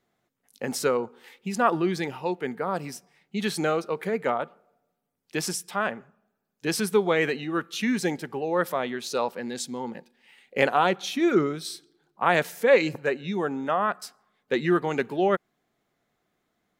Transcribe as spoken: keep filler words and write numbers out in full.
And so he's not losing hope in God. He's, he just knows, okay, God, this is time. This is the way that you are choosing to glorify yourself in this moment. And I choose, I have faith that you are not, that you are going to glorify